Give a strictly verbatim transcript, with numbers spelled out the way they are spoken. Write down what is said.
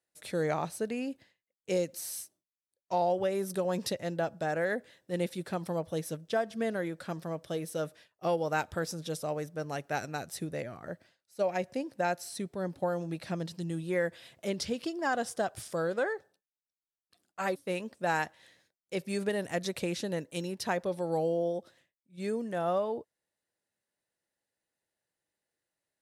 curiosity, it's always going to end up better than if you come from a place of judgment or you come from a place of, oh, well, that person's just always been like that and that's who they are. So I think that's super important when we come into the new year. And taking that a step further, I think that if you've been in education in any type of a role, you know